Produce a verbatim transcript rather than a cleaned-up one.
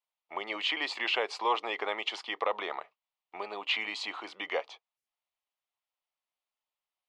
Мы не учились решать сложные экономические проблемы. Мы научились их избегать.